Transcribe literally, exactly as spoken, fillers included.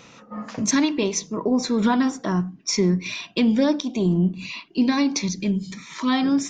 Johnny Pace were also runners-up to Inverkeithing United in the final season.